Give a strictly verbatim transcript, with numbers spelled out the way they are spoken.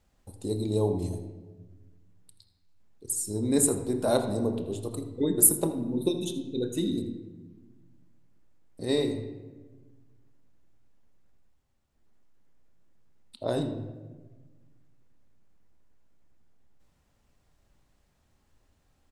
الاحتياج اليومي يعني. بس النسب دي انت عارف ان هي ما بتبقاش دقيقة قوي، بس انت ما وصلتش ل ثلاثين. ايه. ايوه.